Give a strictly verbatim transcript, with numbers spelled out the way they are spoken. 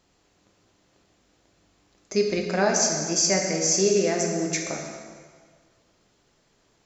ты прекрасен десятая серия озвучка